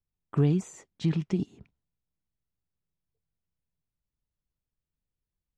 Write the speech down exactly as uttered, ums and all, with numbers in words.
Grace Gildee.